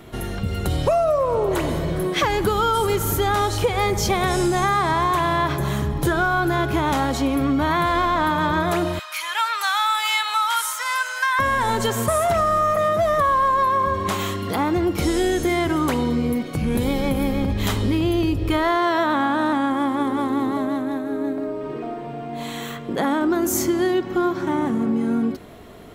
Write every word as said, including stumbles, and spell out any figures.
알고 있어 괜찮아 떠나가지만 그런 너의 모습마저 사랑아 나는 그대로일 테니까 나만 슬퍼하면